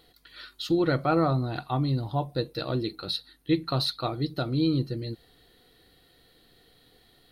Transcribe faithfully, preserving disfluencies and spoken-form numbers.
Suurepärane aminohapete allikas, rikas ka vitamiinide,